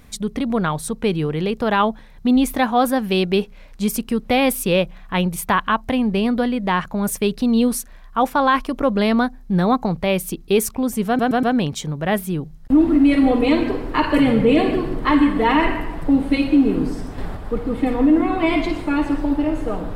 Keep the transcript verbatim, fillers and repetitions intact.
do Tribunal Superior Eleitoral, ministra Rosa Weber, disse que o T S E ainda está aprendendo a lidar com as fake news, ao falar que o problema não acontece exclusivamente no Brasil. Num primeiro momento, aprendendo a lidar com fake news, porque o fenômeno não é de fácil compreensão.